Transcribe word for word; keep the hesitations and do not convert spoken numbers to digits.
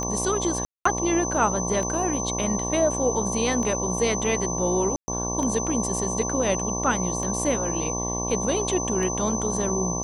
The soldiers partly recovered their courage and, fearful of the anger of their dreaded Bouru, whom the princesses declared would punish them severely, had ventured to return to their room.